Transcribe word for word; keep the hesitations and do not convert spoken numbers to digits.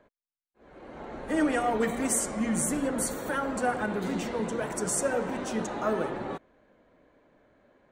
Here we are with this museum's founder and original director, Sir Richard Owen.